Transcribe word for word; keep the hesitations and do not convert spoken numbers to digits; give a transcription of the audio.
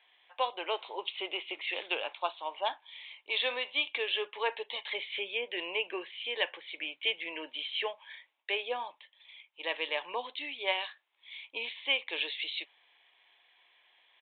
rapport de l'autre obsédé sexuel de la trois cent vingt, et je me dis que je pourrais peut-être essayer de négocier la possibilité d'une audition payante. Il avait l'air mordu hier. Il sait que je suis super.